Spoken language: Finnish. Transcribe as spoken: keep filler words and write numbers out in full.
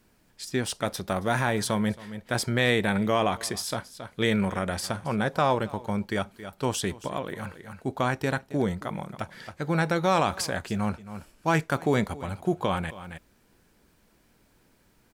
Sitten jos katsotaan vähän isommin, tässä meidän galaksissa, linnunradassa, on näitä aurinkokontia tosi paljon. Kukaan ei tiedä kuinka monta. Ja kun näitä galaksejakin on vaikka kuinka paljon, kukaan ei